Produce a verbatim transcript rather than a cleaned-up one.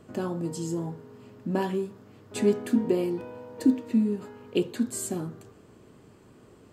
en me disant « Marie, tu es toute belle, toute pure et toute sainte. »